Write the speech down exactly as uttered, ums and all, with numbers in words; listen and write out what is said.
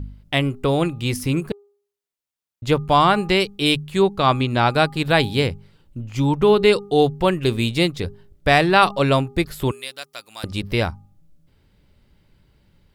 Anton Geesink Japan दे एकियो Kaminaga गी र्हाइयै judo दे open division च पैह्‌ला ओलंपिक सुन्ने दा तगमा जित्तेआ।